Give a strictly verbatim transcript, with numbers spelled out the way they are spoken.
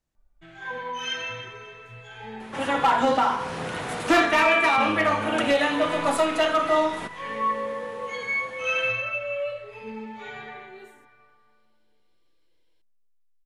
तुझ्या पाठवता तर त्यावेळेस त्या आरंभी डॉक्टरकडे गेल्यानंतर तो कसा विचार करतो?